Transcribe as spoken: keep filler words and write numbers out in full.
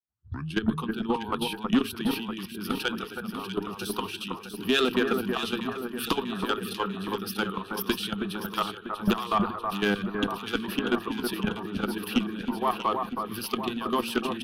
Będziemy kontynuować już w tej chwili zaczęte uroczystości. Wiele, wiele wydarzeń. W tą niedzielę, dziewiętnastego stycznia będzie taka gala, gdzie pokażemy filmy promocyjne, filmy, łapach, wystąpienia gości oczywiście.